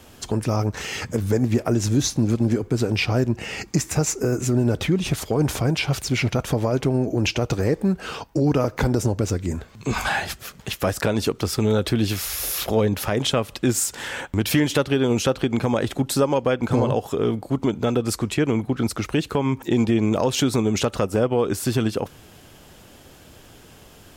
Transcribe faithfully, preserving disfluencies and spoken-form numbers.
Grundlagen. Wenn wir alles wüssten, würden wir auch besser entscheiden. Ist das äh, so eine natürliche Freund-Feindschaft zwischen Stadtverwaltung und Stadträten oder kann das noch besser gehen? Ich, ich weiß gar nicht, ob das so eine natürliche Freund-Feindschaft ist. Mit vielen Stadträtinnen und Stadträten kann man echt gut zusammenarbeiten, kann ja. man auch äh, gut miteinander diskutieren und gut ins Gespräch kommen. In den Ausschüssen und im Stadtrat selber ist sicherlich auch